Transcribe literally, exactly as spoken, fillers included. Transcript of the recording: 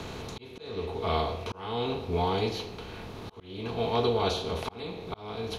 If they look uh, brown, white, green, or otherwise uh, funny, uh, it's